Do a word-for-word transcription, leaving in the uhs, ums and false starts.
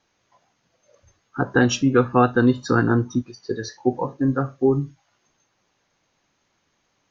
Hat dein Schwiegervater nicht so ein antikes Teleskop auf dem Dachboden?